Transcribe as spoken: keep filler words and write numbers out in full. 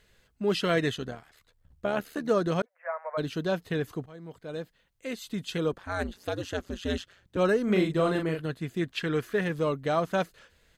مشاهده شده است. بر اساس داده‌های جمع‌آوری شده از تلسکوپ‌های مختلف، اچ تی چهل و پنج صد و شصت و شش دارای میدان مغناطیسی چهل و سه هزار گاوس است